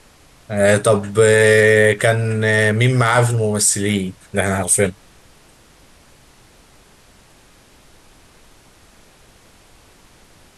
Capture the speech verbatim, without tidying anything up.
آه طب آه كان آه مين معاه في الممثلين اللي احنا عارفينه؟